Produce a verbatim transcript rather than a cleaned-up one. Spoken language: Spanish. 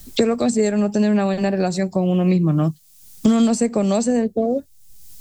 yo lo considero no tener una buena relación con uno mismo, ¿no? Uno no se conoce del todo